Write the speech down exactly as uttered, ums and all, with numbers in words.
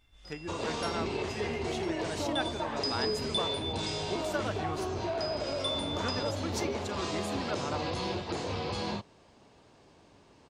대규로 결단하고 수행이 조심했다가 신학교로가 만취를 받고 목사가 되었습니다. 그런데도 솔직히 저는 예수님을 바라보고